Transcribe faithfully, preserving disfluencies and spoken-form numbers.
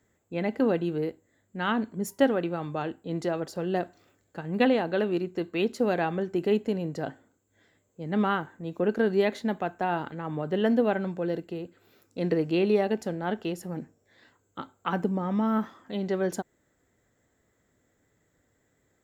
எனக்கு வடிவு, நான் மிஸ்டர் வடிவாம்பாள் என்று அவர் சொல்ல கண்களை அகல விரித்து பேச்சு வராமல் திகைத்து நின்றாள். என்னம்மா, நீ கொடுக்குற ரியாக்ஷனை பார்த்தா நான் முதல்லேருந்து வரணும் போல இருக்கே என்று கேலியாக சொன்னார் கேசவன். அது மாமா என்றவள்